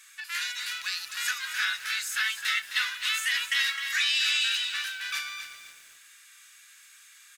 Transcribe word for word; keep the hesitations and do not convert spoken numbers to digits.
sign that don't set them free.